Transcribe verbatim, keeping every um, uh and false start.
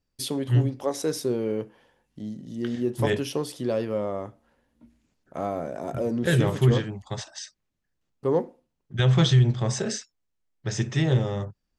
si on lui trouve une Mm. princesse, euh, il il y, a il y a de fortes Mais chances qu'il arrive à, à, à- à nous la dernière suivre, tu fois que j'ai vu vois. une princesse, Comment? la dernière fois que j'ai vu une princesse, bah, c'était un,